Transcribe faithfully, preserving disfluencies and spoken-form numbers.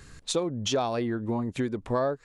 So jolly you're going through the park.